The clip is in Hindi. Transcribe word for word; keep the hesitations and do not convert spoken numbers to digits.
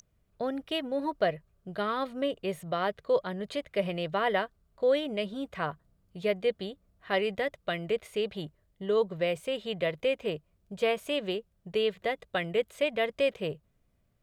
उनके मुँह पर, गाँव में इस बात को अनुचित कहनेवाला, कोई नहीं था, यद्यपि, हरिदत्त पंडित से भी, लोग वैसे ही डरते थे, जैसे वे, देवदत्त पंडित से डरते थे।